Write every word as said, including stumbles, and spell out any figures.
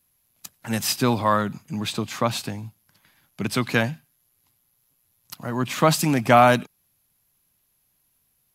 And it's still hard, and we're still trusting, but it's okay. Right? We're trusting that God